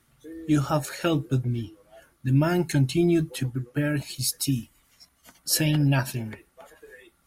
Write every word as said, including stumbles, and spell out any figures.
"You have helped me." The man continued to prepare his tea, saying nothing.